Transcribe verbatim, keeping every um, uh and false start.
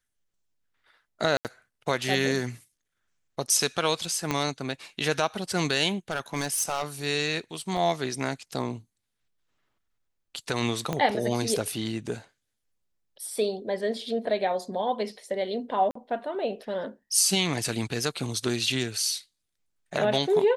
É, pode, Tá bom? pode ser para outra semana também. E já dá para também para começar a ver os móveis, né, que estão que estão nos É, mas galpões da aqui, vida. sim, mas antes de entregar os móveis, precisaria limpar o apartamento, né? Sim, mas a limpeza é o quê? Uns dois dias? Era Eu acho bom. que um co- dia